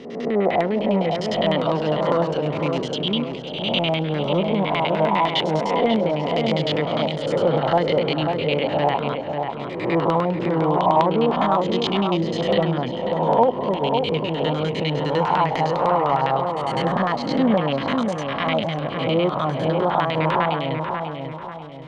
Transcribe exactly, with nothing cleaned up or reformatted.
everything is said over the course of the previous week, and you're looking at your actual spending against your plan, so the budget that you created for that month. You're going through all the accounts that you use to spend money. Hopefully, if you've been listening to this podcast for a while, there's not too many accounts. I am big on simplifying your finance.